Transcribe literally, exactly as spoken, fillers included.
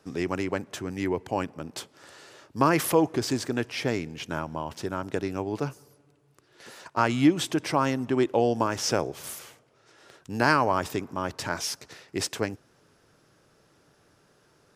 when he went to a new appointment. My focus is going to change now, Martin. I'm getting older. I used to try and do it all myself. Now I think my task is to encourage